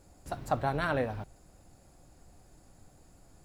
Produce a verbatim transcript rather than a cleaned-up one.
สัปดาห์หน้าเลยเหรอครับ